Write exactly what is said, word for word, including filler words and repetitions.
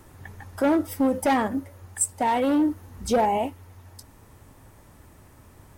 Kung Fu Tank, starring J.